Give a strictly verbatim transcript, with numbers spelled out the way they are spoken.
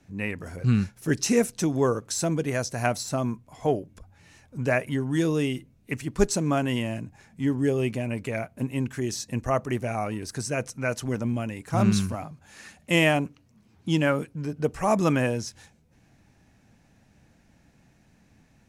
neighborhood. Hmm. For TIF to work, somebody has to have some hope that you're really, if you put some money in, you're really going to get an increase in property values because that's that's where the money comes hmm. from. And, you know, the, the problem is